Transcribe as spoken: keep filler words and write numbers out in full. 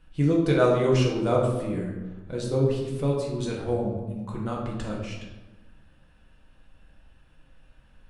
He looked at Alyosha without fear, as though he felt he was at home and could not be touched.